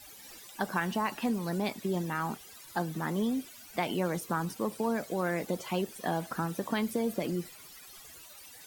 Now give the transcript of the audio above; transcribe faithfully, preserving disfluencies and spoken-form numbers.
A contract can limit the amount of money that you're responsible for or the types of consequences that you